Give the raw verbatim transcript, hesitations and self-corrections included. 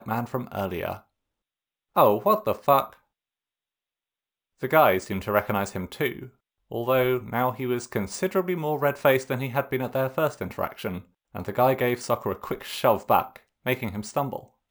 man from earlier. Oh, what the fuck? The guys seemed to recognise him too, although now he was considerably more red-faced than he had been at their first interaction, and the guy gave Sokka a quick shove back, making him stumble.